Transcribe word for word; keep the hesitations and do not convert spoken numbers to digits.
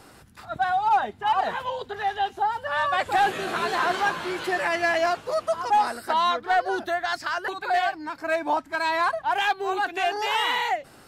अबे ओए चल अब उतरे दे साले। अबे चल तू साले हर वक्त पीछे रह जा यार तू तो कमाल कर। साले बूतेगा साले उतरे यार नखरे बहुत करा यार। अरे मूतने दे।